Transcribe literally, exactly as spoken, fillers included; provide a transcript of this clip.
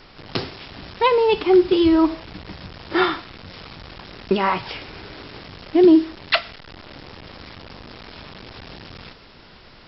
Remy, I can see you. Yes. Remy.